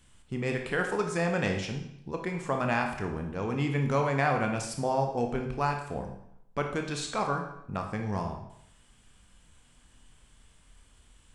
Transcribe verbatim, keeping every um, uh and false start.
He made a careful examination, looking from an after window and even going out on a small open platform, but could discover nothing wrong.